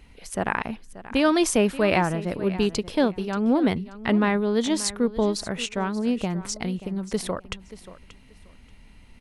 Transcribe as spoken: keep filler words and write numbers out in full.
said I. The only safe way out of it would be to kill the young woman, and my religious scruples are strongly against anything of the sort.